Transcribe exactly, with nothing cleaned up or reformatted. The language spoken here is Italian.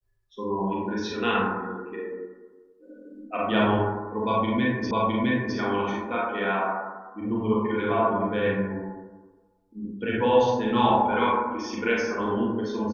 sono impressionanti perché eh, abbiamo probabilmente, probabilmente siamo la città che ha il numero più elevato di venue preposte, no, però che si prestano comunque, sono